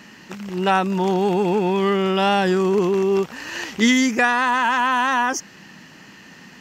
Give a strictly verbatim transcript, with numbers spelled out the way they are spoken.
난 몰라요. 이가